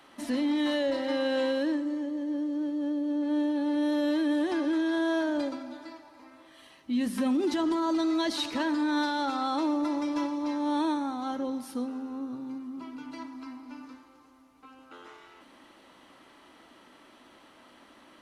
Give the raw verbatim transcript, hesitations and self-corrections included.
Yüzün cemalın aşkar olsun.